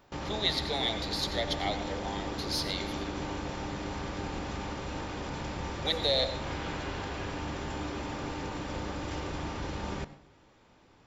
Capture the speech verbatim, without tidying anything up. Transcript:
Who is going to stretch out their arm to save them? When the